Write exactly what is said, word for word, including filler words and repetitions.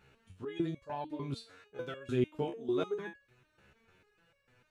breathing problems, and there's a quote limited